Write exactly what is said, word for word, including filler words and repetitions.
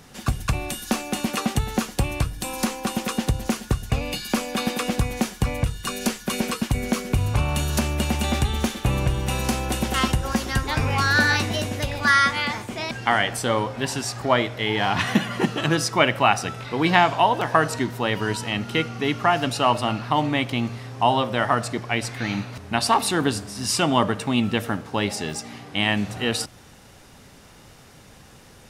All right, so this is quite a uh, this is quite a classic. But we have all of their hard scoop flavors, and Kick, they pride themselves on homemaking all of their hard scoop ice cream. Now, soft serve is similar between different places, and if